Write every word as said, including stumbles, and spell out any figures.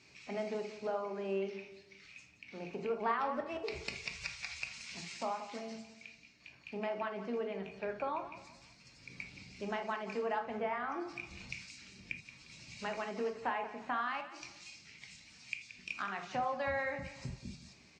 and then do it slowly. And we could do it loudly and softly. You might want to do it in a circle. You might want to do it up and down. You might want to do it side to side, on our shoulders,